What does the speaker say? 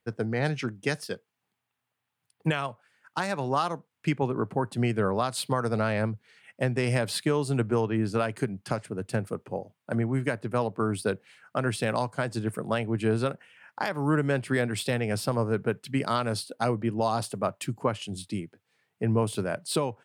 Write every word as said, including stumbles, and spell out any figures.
that the manager gets it. Now, I have a lot of people that report to me that are a lot smarter than I am, and they have skills and abilities that I couldn't touch with a ten-foot pole. I mean, we've got developers that understand all kinds of different languages, and I have a rudimentary understanding of some of it, but to be honest, I would be lost about two questions deep in most of that. So